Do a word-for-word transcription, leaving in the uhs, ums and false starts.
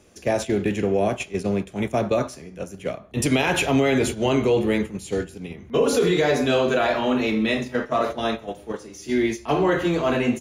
Casio digital watch is only twenty-five bucks and it does the job. And to match, I'm wearing this one gold ring from Serge the Neme. Most of you guys know that I own a men's hair product line called Forte Series. I'm working on an